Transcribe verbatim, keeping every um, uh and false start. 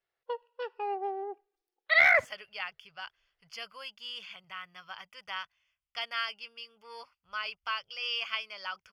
ꯁꯔꯨꯛ ꯌꯥꯈꯤꯕ ꯖꯒꯣꯏꯒꯤ ꯍꯦꯟꯗꯥꯟꯅꯕ ꯑꯗꯨꯗ ꯀꯅꯥꯒꯤ ꯃꯤꯡꯕꯨ ꯃꯥꯏ ꯄꯥꯛꯂꯦ ꯍꯥꯏꯅ ꯂꯥꯎꯊꯣꯛ